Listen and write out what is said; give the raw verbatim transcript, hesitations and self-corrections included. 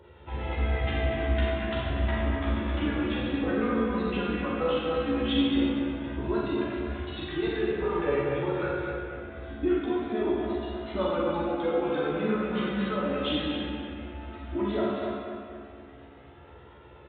Геологический полет идет репортаж о следующем дне. Владимир. Секреты управляемой флотации. Иркутская область. Самое глубокое озеро мира уже не самое чистое. Ульяновск.